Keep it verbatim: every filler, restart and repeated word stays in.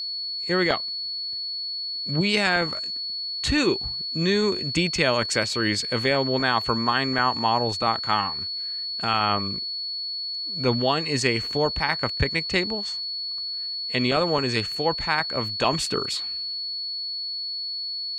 here we go. We have two new detail accessories available now from mind mount models dot com. Um, the one is a four-pack of picnic tables, and the other one is a four-pack of dumpsters.